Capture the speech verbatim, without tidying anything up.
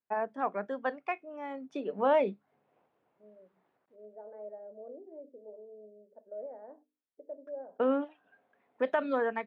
À, học là tư vấn cách, ơ, trị với. Ừm, ừm, dạo này là muốn, ơ, chị mụn thật mới hả? Quyết tâm chưa? Ừ, quyết tâm rồi, dạo này